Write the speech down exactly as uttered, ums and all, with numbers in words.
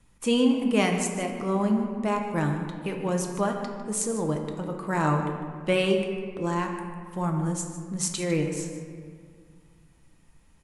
Seen against that glowing background, it was but the silhouette of a crowd, vague, black, formless, mysterious.